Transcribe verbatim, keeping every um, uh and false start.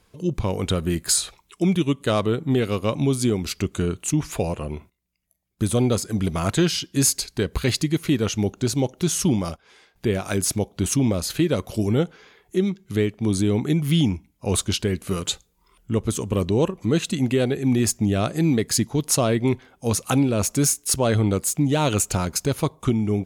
Europa unterwegs, um die Rückgabe mehrerer Museumsstücke zu fordern. Besonders emblematisch ist der prächtige Federschmuck des Moctezuma, der als Moctezumas Federkrone im Weltmuseum in Wien ausgestellt wird. López Obrador möchte ihn gerne im nächsten Jahr in Mexiko zeigen, aus Anlass des zweihundertsten Jahrestags der Verkündung